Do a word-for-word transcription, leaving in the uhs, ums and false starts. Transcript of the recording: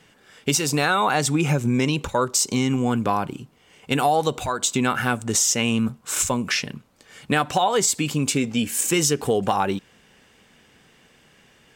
He says, now as we have many parts in one body, and all the parts do not have the same function. Now, Paul is speaking to the physical body.